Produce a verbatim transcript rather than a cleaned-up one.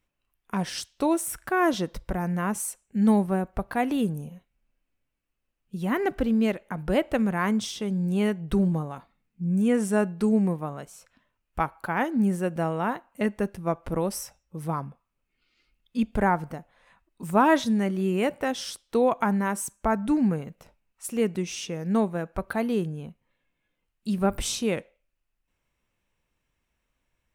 А что скажет про нас новое поколение? Я, например, об этом раньше не думала, не задумывалась, пока не задала этот вопрос вам. И правда, важно ли это, что о нас подумает следующее новое поколение? И вообще,